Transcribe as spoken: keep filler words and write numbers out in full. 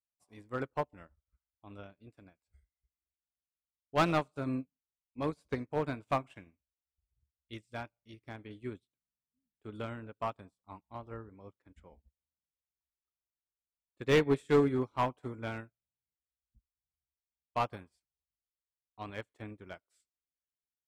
is very popular on the internet. One of the most important functions is that it can be used to learn the buttons on other remote control. Today we show you how to learn buttons on F ten Deluxe.